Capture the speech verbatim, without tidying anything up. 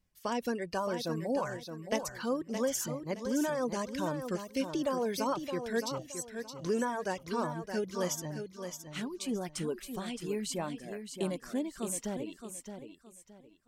five hundred dollars or more. That's code LISTEN at Blue Nile dot com for fifty dollars off your purchase. Blue Nile dot com, code LISTEN. How would you like to look five years younger in a clinical study?